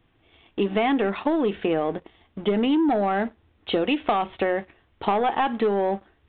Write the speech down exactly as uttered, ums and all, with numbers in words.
Evander Holyfield, Demi Moore, Jodie Foster, Paula Abdul,